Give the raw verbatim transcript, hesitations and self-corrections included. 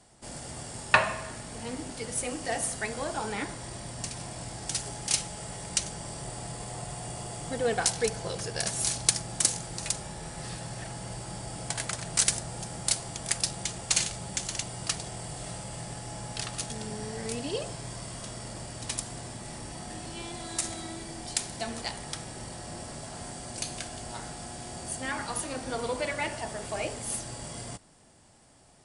And do the same with this, sprinkle it on there. We're doing about three cloves of this. Alrighty. And done with that. Alright. So now we're also going to put a little bit of red pepper flakes.